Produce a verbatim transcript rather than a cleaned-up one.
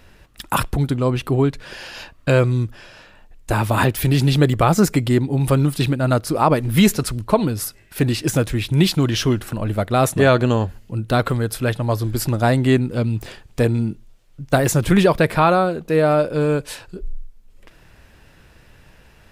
acht Punkte, glaube ich, geholt. Ähm, da war halt, finde ich, nicht mehr die Basis gegeben, um vernünftig miteinander zu arbeiten. Wie es dazu gekommen ist, finde ich, ist natürlich nicht nur die Schuld von Oliver Glasner. Ja, genau. Und da können wir jetzt vielleicht noch mal so ein bisschen reingehen, ähm, denn da ist natürlich auch der Kader, der äh,